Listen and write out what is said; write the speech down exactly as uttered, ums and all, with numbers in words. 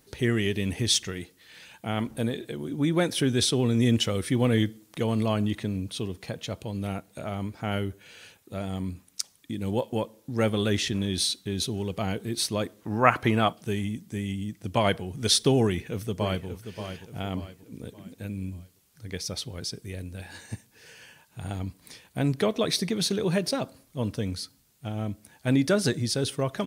period in history. Um, and it, it, we went through this all in the intro. If you want to go online, you can sort of catch up on that, um, how, um, you know, what, what Revelation is is all about. It's like wrapping up the the, the Bible, the story of the Bible. Of the Bible, um, of the Bible. And I guess that's why it's at the end there. um, and God likes to give us a little heads up on things. Um, and he does it, he says, for our comfort.